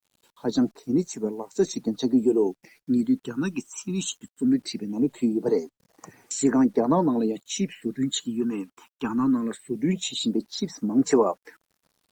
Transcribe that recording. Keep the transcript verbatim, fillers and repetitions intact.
하장 괜히 집에 락서 시킨 저기 요로 니리 견나기 치리시 좀 집에 나로 뒤바래 시간 견나나야 칩 수든 치기네 견나나라 수든 치신데 칩스 망치와